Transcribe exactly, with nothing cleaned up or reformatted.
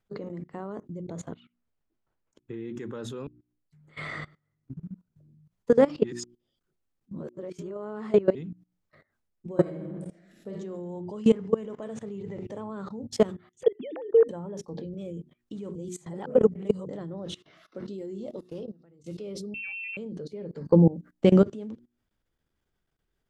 que me acaba de pasar. ¿Qué, qué pasó? ¿Tú sabes que ¿Sí? otra vez iba a Jaiba? ¿Sí? Bueno, pues yo cogí el vuelo para salir del trabajo, o sea, salí del trabajo a las cuatro y media, y yo me instalé pero lejos de la noche, porque yo dije, ok, me parece que es un momento, ¿cierto? Como tengo tiempo